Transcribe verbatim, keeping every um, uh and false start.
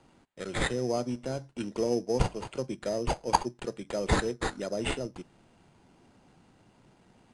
El seu hàbitat inclou boscos tropicals o subtropicals secs i a baixa altitud.